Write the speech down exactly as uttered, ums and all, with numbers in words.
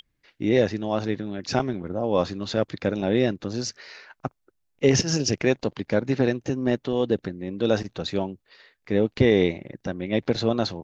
y eh, así no va a salir en un examen, ¿verdad? O así no se va a aplicar en la vida. Entonces, a- ese es el secreto, aplicar diferentes métodos dependiendo de la situación. Creo que también hay personas o